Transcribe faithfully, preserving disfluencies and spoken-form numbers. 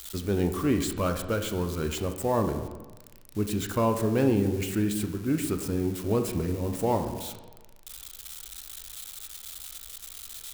has been increased by specialization of farming, which has called for many industries to produce the things once made on farms.